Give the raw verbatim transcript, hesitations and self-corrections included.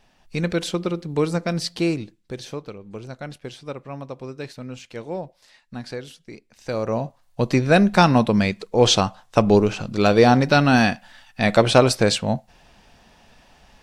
Είναι περισσότερο ότι μπορείς να κάνεις scale περισσότερο. Μπορείς να κάνεις περισσότερα πράγματα που δεν τα έχεις στο νου σου. Και εγώ να ξέρεις ότι θεωρώ ότι δεν κάνω automate όσα θα μπορούσα. Δηλαδή, αν ήταν ε, ε, κάποιος άλλος θέσιμο,